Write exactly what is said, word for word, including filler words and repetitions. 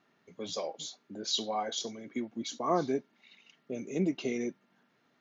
results. This is why so many people responded and indicated